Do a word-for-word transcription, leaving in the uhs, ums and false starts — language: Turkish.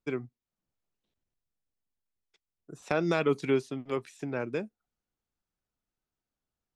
ederim. Sen nerede oturuyorsun? Ofisin nerede?